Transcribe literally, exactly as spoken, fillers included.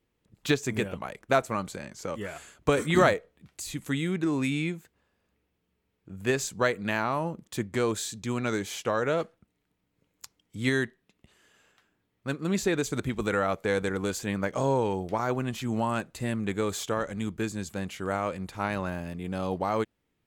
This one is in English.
just to get yeah. the mic. That's what I'm saying. So, yeah. But you're right. To, for you to leave this right now to go do another startup, you're. Let, let me say this for the people that are out there that are listening, like, oh, why wouldn't you want Tim to go start a new business venture out in Thailand? You know, why would